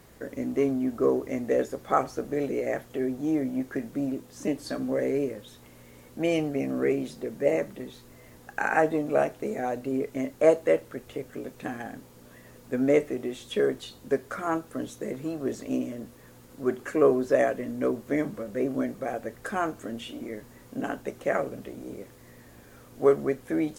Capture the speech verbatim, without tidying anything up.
and then you go, and there's a possibility after a year you could be sent somewhere else. Me being raised a Baptist, I didn't like the idea. And at that particular time, the Methodist Church, the conference that he was in would close out in November. They went by the conference year, not the calendar year. Well, with three